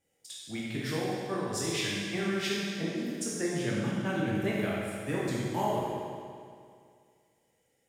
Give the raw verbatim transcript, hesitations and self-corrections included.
Weed control, fertilization, aeration, and even some things you might not even think of, they'll do all of it.